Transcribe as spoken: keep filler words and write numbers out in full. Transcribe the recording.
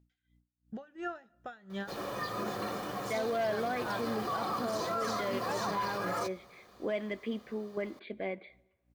Volvió a España. There were lights in the upper windows of the houses when the people went to bed.